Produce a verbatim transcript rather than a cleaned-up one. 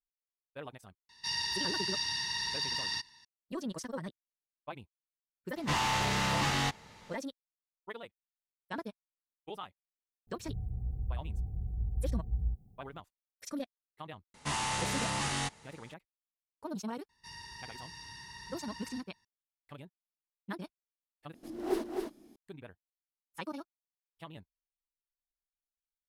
Better luck next time. 次はうまくいくよ。Better take it sorry. 用心に越したことはない。Bite me. ふざけんな。お大事に。Break a leg. 頑張って。Bullseye. ドンピシャリ。By all means. ぜひとも。By word of mouth. 口コミで。Calm down. 落ち着いて。Can I take a rain check? 今度にしてもらえる？ Check out your phone. どうしたの？無口になって。Come again? なんで？ Come in. Couldn't be better. 最高だよ。Count me in.